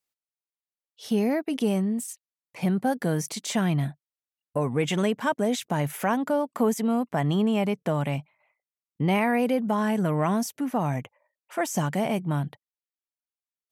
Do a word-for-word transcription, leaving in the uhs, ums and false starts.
Here begins Pimpa Goes to China, originally published by Franco Cosimo Panini Editore, narrated by Laurence Bouvard for Saga Egmont.